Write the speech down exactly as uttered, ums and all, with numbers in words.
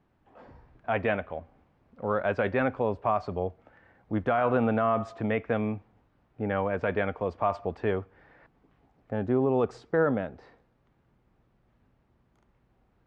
identical, or as identical as possible. We've dialed in the knobs to make them, you know, as identical as possible too. Going to do a little experiment.